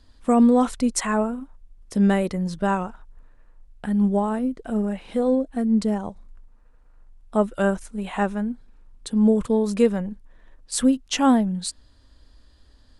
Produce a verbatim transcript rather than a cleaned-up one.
From lofty tower to maiden's bower, and wide o'er hill and dell, of earthly heaven to mortals given, sweet chimes